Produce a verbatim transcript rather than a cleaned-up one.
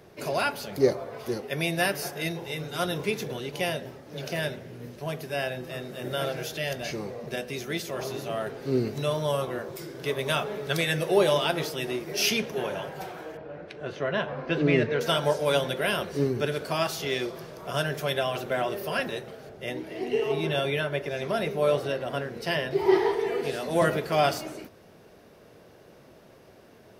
collapsing. Yeah, yeah. I mean, that's in, in unimpeachable. You can't you can't point to that and, and, and not understand that sure. that these resources are mm. no longer giving up. I mean, and the oil, obviously, the cheap oil, that's right now. Doesn't mm. mean that there's not more oil in the ground. Mm. But if it costs you one hundred twenty dollars a barrel to find it, and you know you're not making any money if oil's at one hundred ten, you know, or if it costs